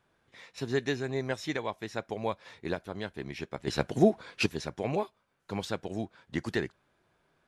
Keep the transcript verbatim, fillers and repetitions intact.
Ça faisait des années, merci d'avoir fait ça pour moi. Et l'infirmière fait, mais j'ai pas fait ça pour vous, j'ai fait ça pour moi. Comment ça pour vous? D'écouter avec